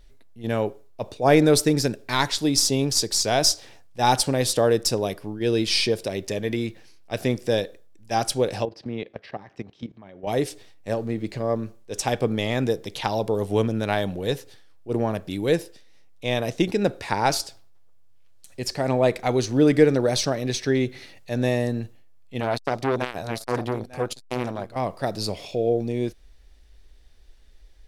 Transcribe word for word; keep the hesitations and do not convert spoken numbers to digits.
you know, applying those things and actually seeing success, that's when I started to like really shift identity. I think that that's what helped me attract and keep my wife. It helped me become the type of man that the caliber of women that I am with would want to be with. And I think in the past, it's kind of like I was really good in the restaurant industry. And then, you know, I stopped doing that and I started doing purchasing and I'm like, oh crap, this is a whole new